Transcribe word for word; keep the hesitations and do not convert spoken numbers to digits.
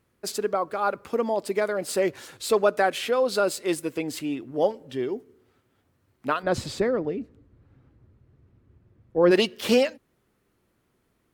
about God, put them all together and say, so what that shows us is the things he won't do, not necessarily, or that he can't